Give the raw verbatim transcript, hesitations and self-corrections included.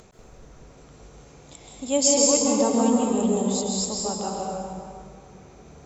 я сегодня домой не вернусь. Слобода.